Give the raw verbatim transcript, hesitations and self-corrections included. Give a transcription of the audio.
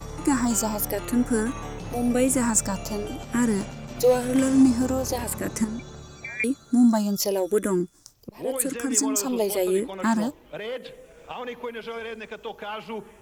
गाहाय जाहाज गाथोनफोर मुम्बाइ जाहाज गाथोन आरो जवाहरलाल नेहरू जाहाज गाथोन मुम्बाइ ओनसोलावबो दं। भारत सोरखारजों सामलायजायो आरो